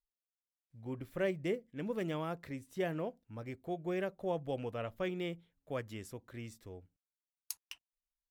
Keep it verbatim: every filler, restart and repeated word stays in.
Good Friday nĩ mũthenya wa Kristiano magĩkũngũĩra kwambwo mũtharaba-inĩ kwa Jesu Kristo.